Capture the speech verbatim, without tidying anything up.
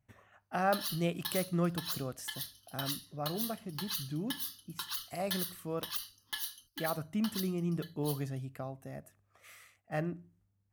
Um, nee, ik kijk nooit op grootste. Um, waarom dat je dit doet, is eigenlijk voor ja, de tintelingen in de ogen, zeg ik altijd. En